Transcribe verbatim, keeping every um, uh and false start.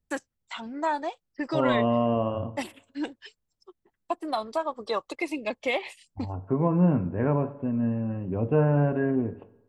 진짜 장난해? 그거를 와, 같은 남자가 보기에 어떻게 생각해? 아, 그거는 내가 봤을 때는 여자를